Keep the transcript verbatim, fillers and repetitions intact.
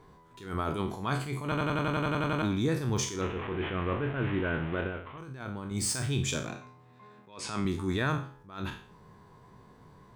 که به مردم کمک می‌کنند مسئولیت مشکلات خودشان را بپذیرند و در کار درمانی سهیم شوند. باز هم میگویم من